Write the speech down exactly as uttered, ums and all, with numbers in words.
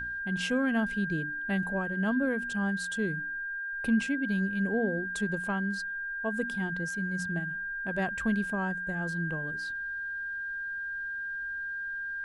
And sure enough he did, and quite a number of times too, contributing in all to the funds of the Countess in this manner, about twenty-five thousand dollars.